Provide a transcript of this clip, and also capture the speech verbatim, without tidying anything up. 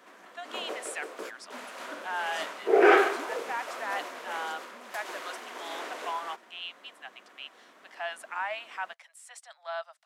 The game is several years old. Uh, the fact that um, the fact that most people have fallen off the game means nothing to me because I have a consistent love of the